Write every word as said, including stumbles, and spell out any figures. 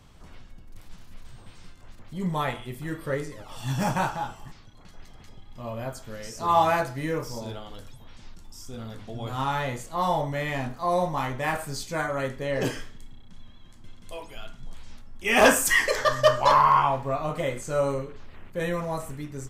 You might, if you're crazy. Oh, that's great. Sit oh, that's beautiful. Sit on it. Sit on it, boy. Nice. Oh, man. Oh, my. That's the strat right there. Oh, God. Yes! Wow, bro. Okay, so if anyone wants to beat this